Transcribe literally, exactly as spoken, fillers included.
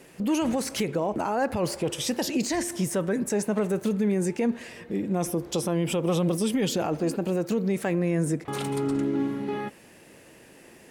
Dużo włoskiego, ale polski oczywiście też i czeski, co, co jest naprawdę trudnym językiem. Nas to czasami, przepraszam, bardzo śmieszy, ale to jest naprawdę trudny i fajny język.